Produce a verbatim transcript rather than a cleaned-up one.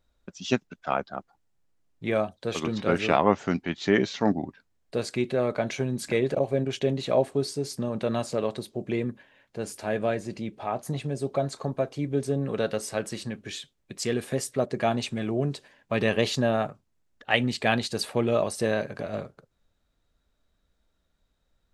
als ich jetzt bezahlt habe. Ja, das Also stimmt. zwölf Also Jahre für einen P C ist schon gut. das geht da ganz schön ins Geld, auch wenn du ständig aufrüstest, ne? Und dann hast du halt auch das Problem, dass teilweise die Parts nicht mehr so ganz kompatibel sind oder dass halt sich eine be- spezielle Festplatte gar nicht mehr lohnt, weil der Rechner eigentlich gar nicht das Volle aus der